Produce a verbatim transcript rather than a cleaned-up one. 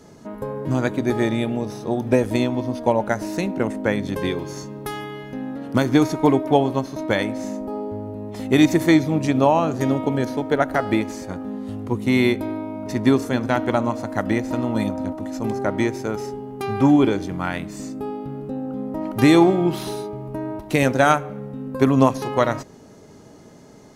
Nós aqui deveríamos ou devemos nos colocar sempre aos pés de Deus. Mas Deus se colocou aos nossos pés. Ele se fez um de nós e não começou pela cabeça, porque se Deus for entrar pela nossa cabeça, não entra, porque somos cabeças duras demais. Deus quer entrar pelo nosso coração.